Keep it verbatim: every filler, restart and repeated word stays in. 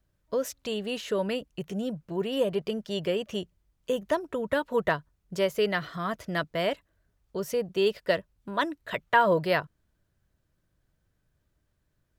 उस TV show में इतनी बुरी एडिटिंग की गई थी, एकदम टूटा फूटा, जैसे न हाथ न पैर। उसे देखकर मन खट्टा हो गया।